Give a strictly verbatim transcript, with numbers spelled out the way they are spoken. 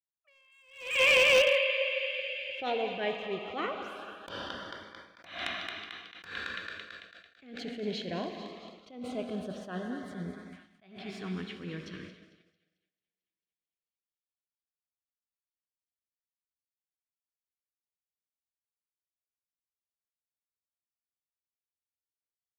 Followed by three claps. And to finish it off, ten seconds of silence, and thank you so much for your time.